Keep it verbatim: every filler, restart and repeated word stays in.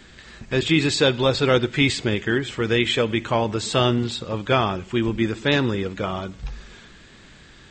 As Jesus said, blessed are the peacemakers, for they shall be called the sons of God. If we will be the family of God,